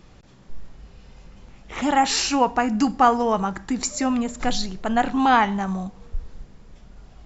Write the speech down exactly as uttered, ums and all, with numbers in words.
хорошо пойду поломок ты все мне скажи по нормальному